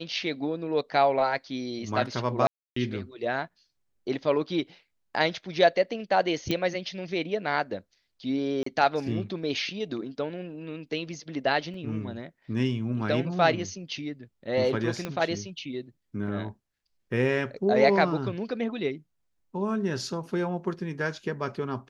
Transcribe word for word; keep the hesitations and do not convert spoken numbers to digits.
a gente chegou no local lá que estava estipulado de mergulhar, ele falou que a gente podia até tentar descer, mas a gente não veria nada, que estava muito mexido, então não, não tem visibilidade nenhuma, hum, né? Nenhuma. Então não, não faria sentido. É, ele falou que não faria sentido. Não. É. É, aí acabou que eu nunca mergulhei. Olha só, foi uma oportunidade que bateu na